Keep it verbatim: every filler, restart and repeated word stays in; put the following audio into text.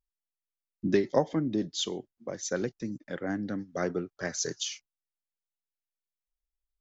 They often did so by selecting a random Bible passage.